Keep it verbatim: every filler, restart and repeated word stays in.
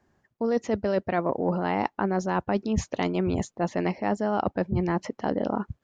Ulice byly pravoúhlé a na západní straně města se nacházela opevněná citadela.